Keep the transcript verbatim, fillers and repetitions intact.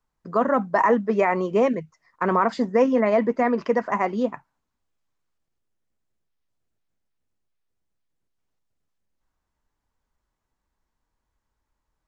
تجرب بقلب يعني جامد. انا معرفش ازاي العيال بتعمل كده في اهاليها.